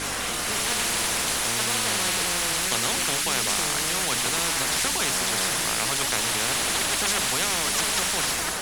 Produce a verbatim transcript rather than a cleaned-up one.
可能不会吧，因为我觉得能吃过一次就行了，然后就感觉就是不要经之后